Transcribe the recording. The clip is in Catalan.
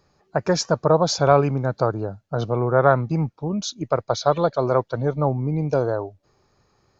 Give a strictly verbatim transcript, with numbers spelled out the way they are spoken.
Aquesta prova serà eliminatòria, es valorarà en vint punts i per passar-la caldrà obtenir-ne un mínim de deu.